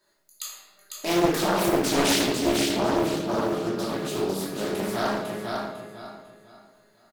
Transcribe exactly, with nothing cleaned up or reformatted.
And the confrontation is one of the titles that you have.